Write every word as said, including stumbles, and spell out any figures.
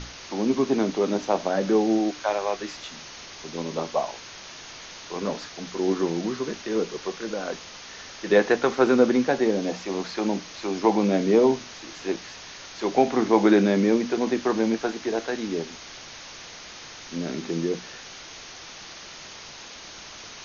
O único que não entrou nessa vibe é o cara lá da Steam, o dono da Valve. Falou, não, você comprou o jogo, o jogo é teu, é tua propriedade. E daí até estão fazendo a brincadeira, né? Se, eu, se, eu não, se o jogo não é meu, se, se, se eu compro o jogo e ele não é meu, então não tem problema em fazer pirataria. Né? Não, entendeu?